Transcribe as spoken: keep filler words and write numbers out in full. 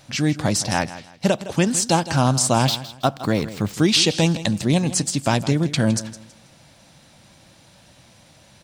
luxury price tag. Hit up quince.com slash upgrade for free shipping and three sixty-five day returns.